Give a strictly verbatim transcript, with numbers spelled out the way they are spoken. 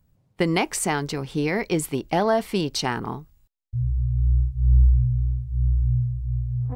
The next sound you'll hear is the L F E channel.